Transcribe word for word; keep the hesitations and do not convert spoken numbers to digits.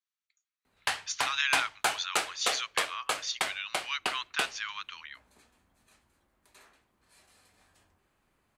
Stradella composa au moins six opéras ainsi que de nombreux cantates et oratorios.